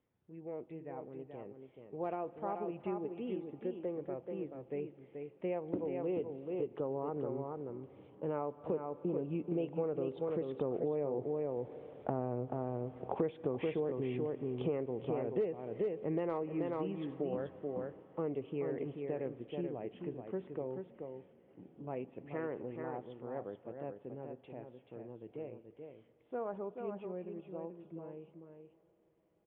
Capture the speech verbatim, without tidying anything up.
We won't do that one again. What I'll probably do with these, the good thing about these is they they have little lids that go on them, and I'll put, you know, you make one of those Crisco oil oil uh, uh, Crisco shortening candles out of this, and then I'll use these four under here instead of the key lights, because the Crisco lights apparently last forever, but that's another test for another day. So I hope you enjoy the results of my